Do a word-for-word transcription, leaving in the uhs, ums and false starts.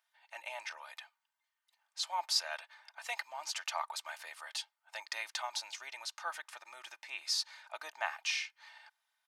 an android. Swamp said, I think Monster Talk was my favorite. I think Dave Thompson's reading was perfect for the mood of the piece. A good match.